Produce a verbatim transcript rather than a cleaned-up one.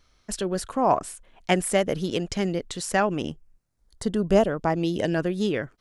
master was cross and said that he intended to sell me to do better by me another year.